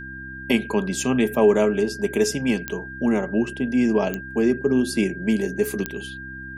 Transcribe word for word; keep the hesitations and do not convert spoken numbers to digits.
En condiciones favorables de crecimiento, un arbusto individual puede producir miles de frutos.